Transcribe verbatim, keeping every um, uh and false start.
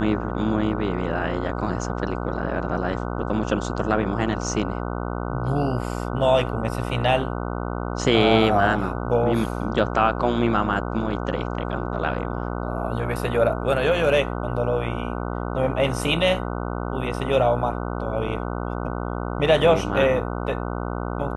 muy, muy vivida ella con esa película, de verdad la disfruto mucho. Nosotros la vimos en el cine. Uf, no, y con ese final. Sí, Ah, mano. Mi- uf. yo estaba con mi mamá muy triste cuando la vimos. No, yo hubiese llorado. Bueno, yo lloré cuando lo vi. No, En en cine hubiese llorado más todavía. Mira, Sí, Josh, eh, mano. te-